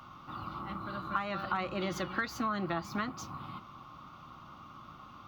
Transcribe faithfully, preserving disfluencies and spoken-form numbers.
And for the first I have. I, it is a personal investment.